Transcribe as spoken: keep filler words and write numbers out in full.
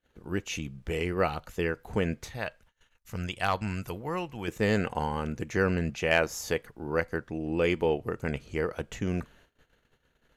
Richie Bayrock, their quintet, from the album The World Within on the German Jazz Sick record label. We're going to hear a tune